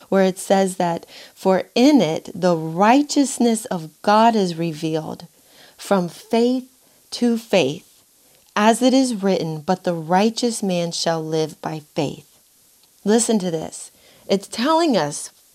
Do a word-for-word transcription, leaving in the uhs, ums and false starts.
where it says that, "For in it the righteousness of God is revealed from faith to faith, as it is written, but the righteous man shall live by faith." Listen to this. It's telling us